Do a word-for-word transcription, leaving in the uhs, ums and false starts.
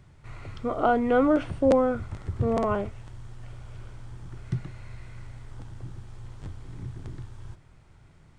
Uh, number four, why?